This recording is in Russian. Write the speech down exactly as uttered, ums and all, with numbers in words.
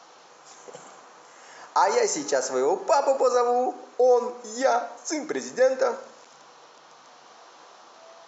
А я сейчас своего папу позову. Он, я, сын президента.